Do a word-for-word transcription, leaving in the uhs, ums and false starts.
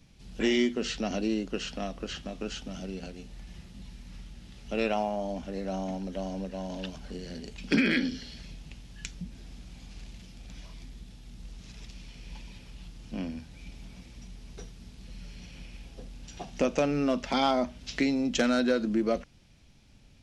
हरे कृष्ण हरे कृष्ण कृष्ण कृष्ण हरे हरे, हरे राम हरे राम राम राम हरे हरे। ततन्नथा किंचन जद विवक्